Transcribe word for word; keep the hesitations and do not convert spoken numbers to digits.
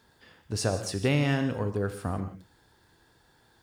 the South Sudan, or they're from